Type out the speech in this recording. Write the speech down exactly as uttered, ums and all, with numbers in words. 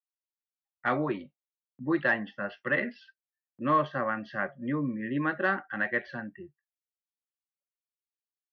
Avui, vuit anys després, no s'ha avançat ni un mil·límetre en aquest sentit.